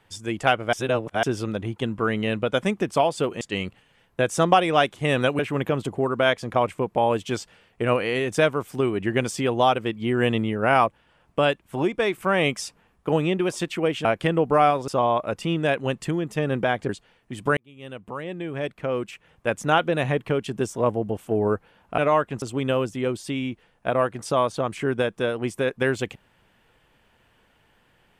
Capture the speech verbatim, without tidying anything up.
the type of athleticism that he can bring in. But I think that's also interesting that somebody like him, that when it comes to quarterbacks in college football, is just, you know, it's ever fluid. You're going to see a lot of it year in and year out. But Felipe Franks, going into a situation, uh, Kendall Briles saw a team that went two and ten and back there, who's bringing in a brand new head coach that's not been a head coach at this level before. Uh, at Arkansas, as we know, is the O C at Arkansas, so I'm sure that uh, at least that there's a